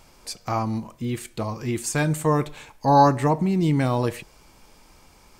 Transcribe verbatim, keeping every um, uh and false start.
um, eve dot eve sanford, or drop me an email if